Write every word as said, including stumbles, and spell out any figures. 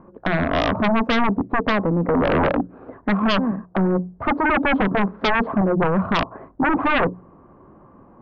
呃黄花风味最大的那个游人，然后呃他真的对小朋友非常的友好，因为他有